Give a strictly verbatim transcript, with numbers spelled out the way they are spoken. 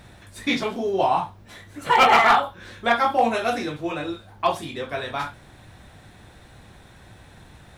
สีชมพูเหรอใช่แล้วแล้วกระโปรงเธอก็สีชมพูนั้นเอาสีเดียวกันเลยปะ